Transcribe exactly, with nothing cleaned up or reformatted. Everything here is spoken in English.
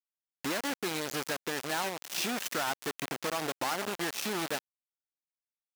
The other thing is, is that there's now a shoe strap that you can put on the bottom of your shoe that